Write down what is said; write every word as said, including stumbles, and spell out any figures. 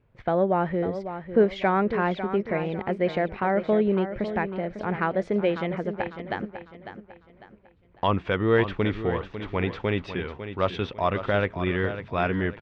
fellow Wahoos who have strong ties with Ukraine as they share powerful, unique perspectives on how this invasion has affected them. On February twenty-fourth, twenty twenty-two, Russia's autocratic leader, Vladimir